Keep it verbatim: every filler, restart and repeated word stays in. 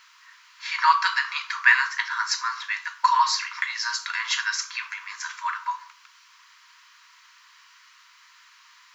He noted the need to balance enhancements with the cost increases to ensure the scheme remains affordable.